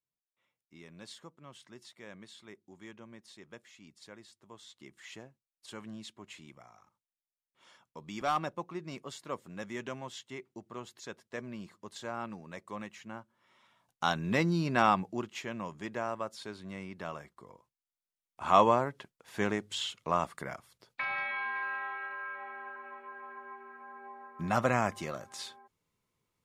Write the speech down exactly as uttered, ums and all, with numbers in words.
je neschopnost lidské mysli uvědomit si ve vší celistvosti vše, co v ní spočívá. Obýváme poklidný ostrov nevědomosti uprostřed temných oceánů nekonečna a není nám určeno vydávat se z něj daleko. Howard Phillips Lovecraft. Navrátilec.